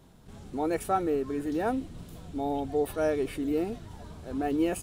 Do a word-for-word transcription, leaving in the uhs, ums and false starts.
Mon ex-femme est brésilienne, mon beau-frère est chilien, ma nièce